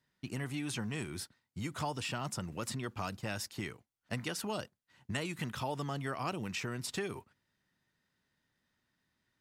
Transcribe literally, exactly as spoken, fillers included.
The interviews or news, you call the shots on what's in your podcast queue. And guess what? Now you can call them on your auto insurance too.